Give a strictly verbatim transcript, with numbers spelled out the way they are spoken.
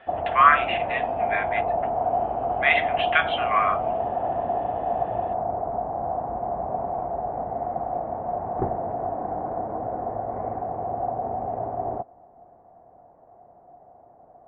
Twa ynsidinten wer wit. Minsken stutsen waarden.